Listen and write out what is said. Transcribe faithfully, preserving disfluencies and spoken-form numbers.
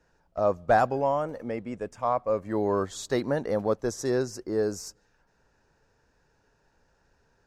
of Babylon may be the top of your statement, and what this is is